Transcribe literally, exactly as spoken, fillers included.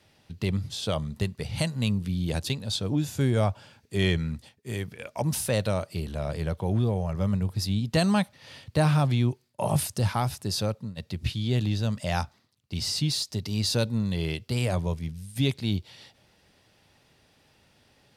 dem, som den behandling, vi har tænkt os at udføre, øh, øh, omfatter eller, eller går ud over, eller hvad man nu kan sige. I Danmark, der har vi jo ofte haft det sådan, at det P I A ligesom er det sidste. Det er sådan øh, der, hvor vi virkelig